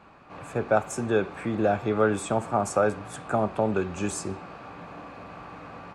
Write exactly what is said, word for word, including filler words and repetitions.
Elle fait partie depuis la Révolution française du canton de Jussy.